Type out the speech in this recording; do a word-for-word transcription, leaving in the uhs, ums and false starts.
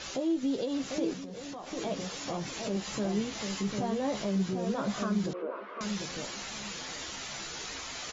A V A said the swab acts as a bacterial repellent and will not harm the bird.